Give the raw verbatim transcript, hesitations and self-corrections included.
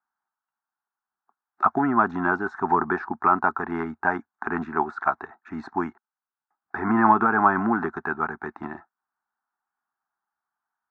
Acum imaginează-ți că vorbești cu planta căreia îi tai crengile uscate și îi spui: pe mine mă doare mai mult decât te doare pe tine.